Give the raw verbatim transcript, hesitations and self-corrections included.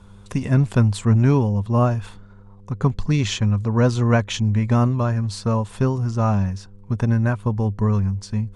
the infant's renewal of life, the completion of the resurrection begun by himself, fill his eyes with an ineffable brilliancy.